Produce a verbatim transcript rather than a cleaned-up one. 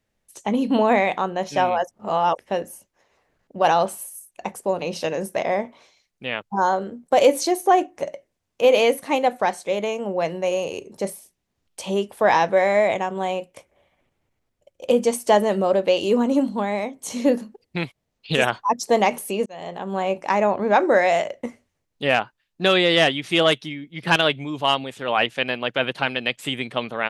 anymore on the show Mm, as well because what else explanation is there? yeah. Um, but it's just like it is kind of frustrating when they just take forever and I'm like it just doesn't motivate you anymore to just Yeah. watch the next season. I'm like I don't remember it. Yeah. No, yeah, yeah. You feel like you you kind of like move on with your life, and then like by the time the next season comes around,